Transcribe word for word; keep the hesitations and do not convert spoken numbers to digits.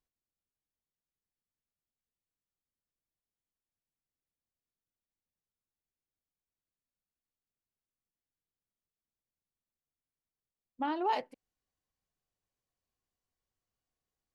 مع الوقت.